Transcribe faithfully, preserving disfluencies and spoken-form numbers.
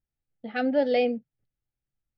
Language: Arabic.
الحمد لله.